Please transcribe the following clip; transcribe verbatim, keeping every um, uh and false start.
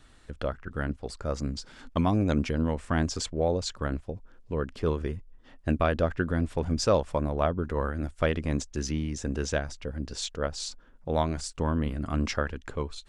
of Doctor Grenfell's cousins, among them General Francis Wallace Grenfell, Lord Kilvey, and by Doctor Grenfell himself on the Labrador in the fight against disease and disaster and distress along a stormy and uncharted coast.